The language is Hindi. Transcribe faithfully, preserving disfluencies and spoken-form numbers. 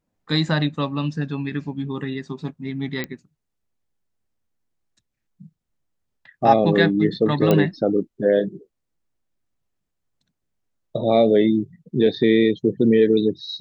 कई सारी प्रॉब्लम्स है जो मेरे को भी हो रही है सोशल मीडिया के साथ। हाँ आपको क्या भाई, कोई ये सब तो प्रॉब्लम हर है? एक साल होता है। हाँ भाई, जैसे सोशल मीडिया की वजह